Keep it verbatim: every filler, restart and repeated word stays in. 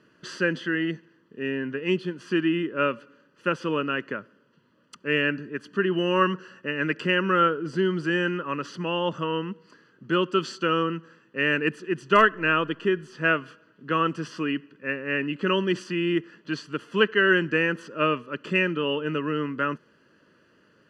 century in the ancient city of Thessalonica. And it's pretty warm, and the camera zooms in on a small home built of stone, and it's it's dark now. The kids have gone to sleep, and you can only see just the flicker and dance of a candle in the room.